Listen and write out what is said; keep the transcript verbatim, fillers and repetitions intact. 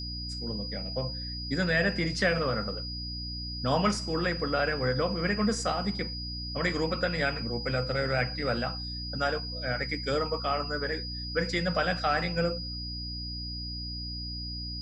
സ്കൂളിൽ നിന്നൊക്കെയാണ്. അപ്പം ഇത് നേരെ തിരിച്ചായിരുന്നു വരേണ്ടത്. നോർമൽ സ്കൂളിലെ ഈ പിള്ളേരെ മുഴുവൻ ഇവരെ കൊണ്ട് സാധിക്കും. നമ്മുടെ ഈ ഗ്രൂപ്പിൽ തന്നെ, ഞാൻ ഗ്രൂപ്പിൽ അത്ര ഒരു ആക്റ്റീവ് അല്ല, എന്നാലും ഇടയ്ക്ക് കയറുമ്പോൾ കാണുന്നവര് ഇവർ ചെയ്യുന്ന പല കാര്യങ്ങളും